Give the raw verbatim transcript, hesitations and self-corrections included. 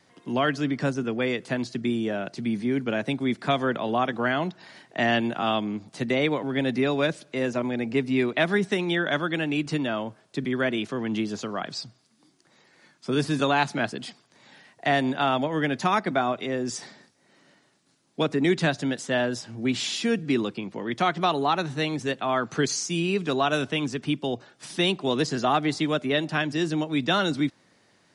largely because of the way it tends to be uh, to be viewed, but I think we've covered a lot of ground. And um, today what we're going to deal with is I'm going to give you everything you're ever going to need to know to be ready for when Jesus arrives. So this is the last message. And um, what we're going to talk about is what the New Testament says we should be looking for. We talked about a lot of the things that are perceived, a lot of the things that people think, well, this is obviously what the end times is. And what we've done is we've